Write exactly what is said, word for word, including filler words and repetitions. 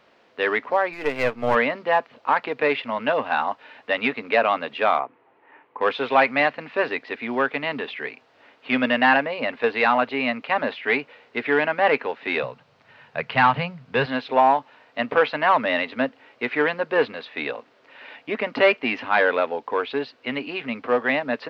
They require you to have more in-depth occupational know-how than you can get on the job. Courses like math and physics if you work in industry, human anatomy and physiology and chemistry if you're in a medical field, accounting, business law, and personnel management if you're in the business field. You can take these higher-level courses in the evening program at